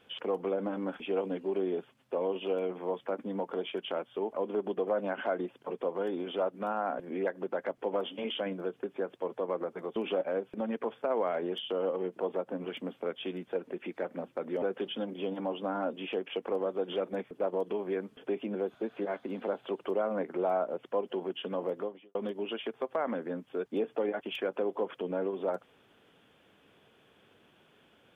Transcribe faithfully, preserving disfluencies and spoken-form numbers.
Problemem Zielonej Góry jest to, że w ostatnim okresie czasu od wybudowania hali sportowej żadna jakby taka poważniejsza inwestycja sportowa dla tego duże S no nie powstała. Jeszcze poza tym, żeśmy stracili certyfikat na stadionie atletycznym, gdzie nie można dzisiaj przeprowadzać żadnych zawodów, więc w tych inwestycjach infrastrukturalnych dla sportu wyczynowego w Zielonej Górze się cofamy, więc jest to jakieś światełko w tunelu za